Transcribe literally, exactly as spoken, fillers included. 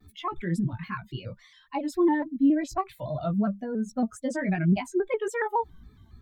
chapters and what have you. I just want to be respectful of what those books deserve, and I'm guessing that they deserve